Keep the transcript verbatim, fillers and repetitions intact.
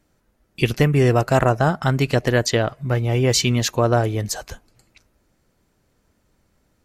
Irtenbide bakarra da handik ateratzea, baina ia ezinezkoa da haientzat.